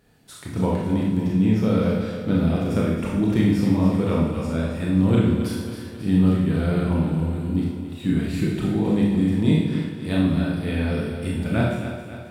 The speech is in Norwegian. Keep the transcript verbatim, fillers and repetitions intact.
Skal tilbake til nitten nittini, så er det, mener jeg at det er særlig to ting som har forandret seg enormt i Norge anno tjue tjueto og nitten nittini. Det ene er internett.